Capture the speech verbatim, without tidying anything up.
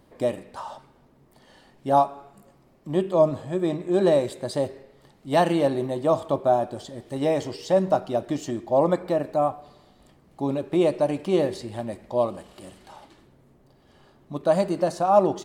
kertaa. Ja nyt on hyvin yleistä se järjellinen johtopäätös, että Jeesus sen takia kysyy kolme kertaa, kun Pietari kielsi hänet kolme kertaa. Mutta heti tässä aluksi